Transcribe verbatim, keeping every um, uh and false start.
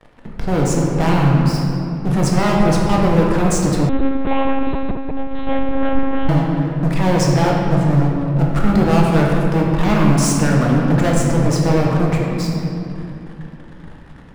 place of bounds, because life was probably constituted and carries about with him a printed offer of fifty pounds sterling addressed to his fellow creatures.